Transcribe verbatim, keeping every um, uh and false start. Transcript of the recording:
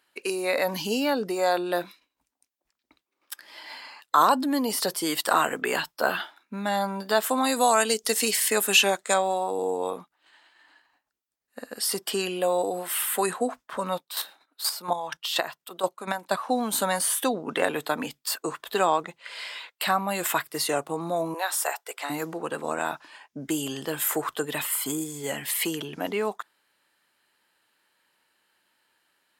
är en hel del administrativt arbete. Men där får man ju vara lite fiffig och försöka och se till och få ihop på något smart sätt. Och dokumentation som en stor del av mitt uppdrag kan man ju faktiskt göra på många sätt. Det kan ju både vara bilder, fotografier, filmer. Det är också